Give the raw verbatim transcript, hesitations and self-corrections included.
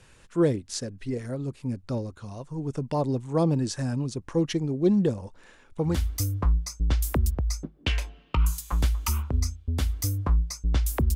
"Great," said Pierre, looking at Dólokhov, who with a bottle of rum in his hand was approaching the window from which...